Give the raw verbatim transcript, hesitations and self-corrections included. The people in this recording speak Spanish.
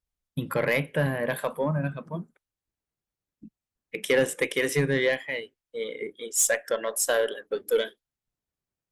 Incorrecta, era Japón, era Japón. Te quieres, te quieres ir de viaje y, y- y exacto, no sabes la cultura.